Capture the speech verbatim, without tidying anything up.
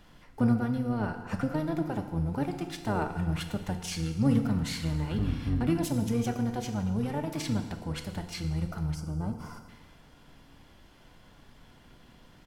この場には迫害などからこう逃れてきたあの人たちもいるかもしれない、あるいはその脆弱な立場に追いやられてしまったこう人たちもいるかもしれない。